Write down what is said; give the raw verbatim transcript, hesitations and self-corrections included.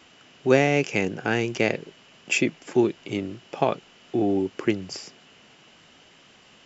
where can I get Cheap Food in Port Au Prince